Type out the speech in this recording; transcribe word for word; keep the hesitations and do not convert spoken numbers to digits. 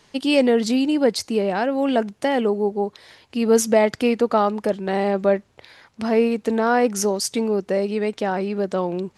की एनर्जी ही नहीं बचती है यार। वो लगता है लोगों को कि बस बैठ के ही तो काम करना है, बट भाई इतना एग्जॉस्टिंग होता है कि मैं क्या ही बताऊं।